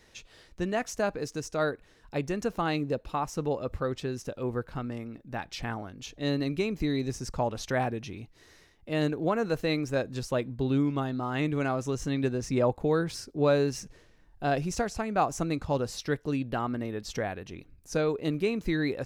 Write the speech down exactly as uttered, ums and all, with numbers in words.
The next step is to start identifying the possible approaches to overcoming that challenge. And in game theory, this is called a strategy. And one of the things that just like blew my mind when I was listening to this Yale course was uh, he starts talking about something called a strictly dominated strategy. So in game theory, a